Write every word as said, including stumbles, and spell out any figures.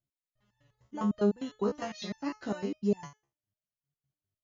Lòng từ bi của ta sẽ phát khởi và